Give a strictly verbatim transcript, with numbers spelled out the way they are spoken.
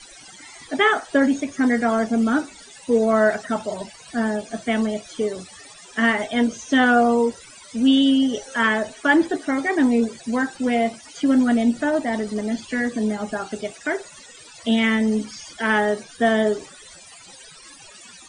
about thirty-six hundred dollars a month for a couple, uh, a family of two. Uh, and so we uh, fund the program, and we work with two in one Info that administers and mails out the gift cards. And uh, the